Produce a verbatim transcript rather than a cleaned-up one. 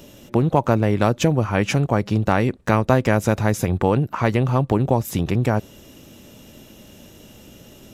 本國嘅利率將會喺春季見底，較低嘅借貸成本係影響本國前景嘅。